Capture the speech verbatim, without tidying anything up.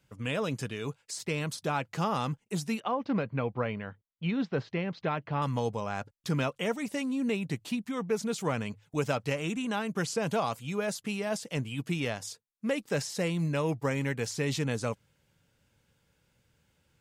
Mailing to do, Stamps dot com is the ultimate no-brainer. Use the Stamps dot com mobile app to mail everything you need to keep your business running with up to eighty-nine percent off U S P S and U P S. Make the same no-brainer decision as a...